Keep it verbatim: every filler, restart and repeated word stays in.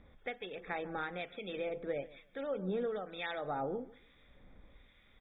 သက်သေအခိုင်အမာနဲ့ဖြစ်နေတဲ့အတွက်သူတို့ညှင်းလို့တော့မရတော့ပါဘူး။